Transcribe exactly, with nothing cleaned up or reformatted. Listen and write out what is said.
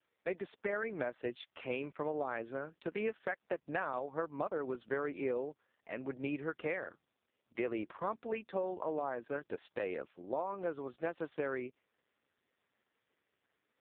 A despairing message came from Eliza to the effect that now her mother was very ill and would need her care. Dilly promptly told Eliza to stay as long as was necessary